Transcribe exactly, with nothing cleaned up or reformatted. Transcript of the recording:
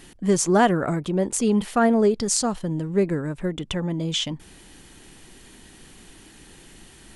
This latter argument seemed finally to soften the rigor of her determination.